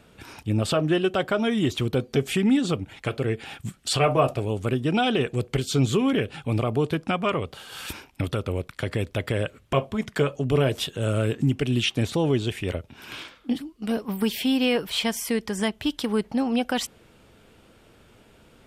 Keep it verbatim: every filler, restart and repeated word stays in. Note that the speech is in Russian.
И на самом деле так оно и есть. Вот этот эвфемизм, который срабатывал в оригинале, вот при цензуре он работает наоборот. Вот это вот какая-то такая попытка убрать э, неприличное слово из эфира. В эфире сейчас все это запикивают. Ну, мне кажется,